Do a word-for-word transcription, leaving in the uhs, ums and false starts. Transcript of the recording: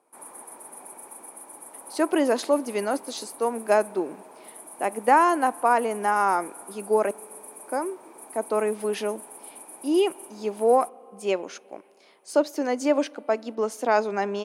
Все произошло в девяносто шестом году. Тогда напали на Егора, который выжил, и его девушку. Собственно, девушка погибла сразу на месте.